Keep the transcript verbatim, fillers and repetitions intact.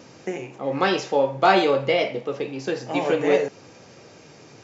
Oh, mine is for buy your dad the perfect gift, so it's different word.